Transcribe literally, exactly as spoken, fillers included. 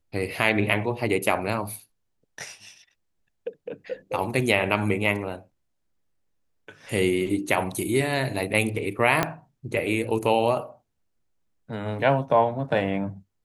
Thì hai miệng ăn của hai vợ chồng đó không? Tổng cái nhà năm miệng ăn là, thì chồng chị á, là đang chạy Grab, chạy ô tô á. Ừ, gái ô tô không có tiền.